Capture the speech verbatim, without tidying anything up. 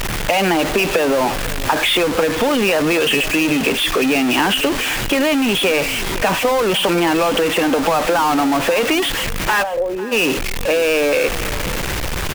ένα επίπεδο αξιοπρεπούς διαβίωσης του ίδιου και της οικογένειάς του και δεν είχε καθόλου στο μυαλό του, έτσι να το πω απλά, ο νομοθέτης, παραγωγή ε,